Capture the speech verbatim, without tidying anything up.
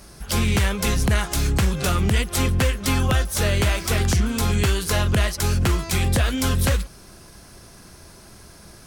Кем без дна, куда мне теперь деваться? Я хочу ее забрать, руки тянутся к